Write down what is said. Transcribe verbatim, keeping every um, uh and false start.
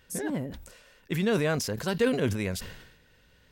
Isn't yeah. it? If you know the answer, because I don't know the answer.